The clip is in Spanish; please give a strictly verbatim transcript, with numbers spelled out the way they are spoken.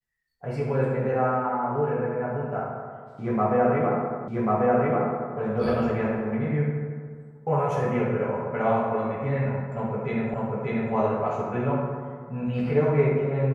Ahí sí puedes meter a Müller de media punta y Mbappé arriba, y Mbappé arriba, pues entonces no sería un Vinicius. O no sé, tío, pero, pero vamos, por lo que tienen, no, no, tienen, no tienen jugadores para suplirlo. Ni creo que, que en el